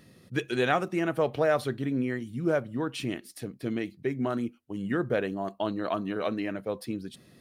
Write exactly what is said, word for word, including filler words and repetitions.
the, the, now that the N F L playoffs are getting near, you have your chance to, to make big money when you're betting on, on your on your on the N F L teams that you